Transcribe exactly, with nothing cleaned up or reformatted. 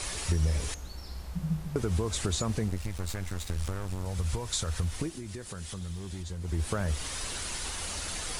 remade. The books for something to keep us interested, but overall the books are completely different from the movies, and to be frank,